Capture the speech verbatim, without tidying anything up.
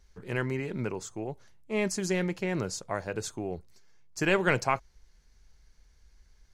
Intermediate and Middle School, and Suzanne McCandless, our head of school. Today we're going to talk